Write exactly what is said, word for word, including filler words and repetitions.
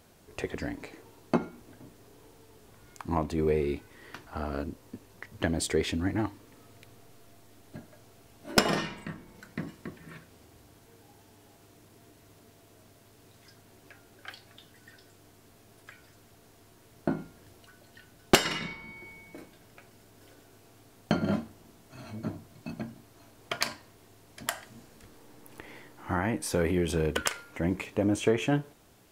take a drink. I'll do a uh, demonstration right now. Alright, so here's a drink demonstration.